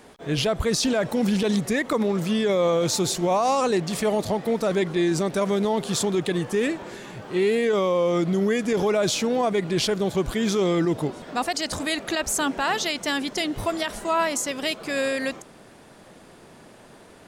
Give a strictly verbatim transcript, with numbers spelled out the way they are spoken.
Et j'apprécie la convivialité comme on le vit euh, ce soir, les différentes rencontres avec des intervenants qui sont de qualité et euh, nouer des relations avec des chefs d'entreprise euh, locaux. En fait, j'ai trouvé le club sympa, j'ai été invitée une première fois et c'est vrai que le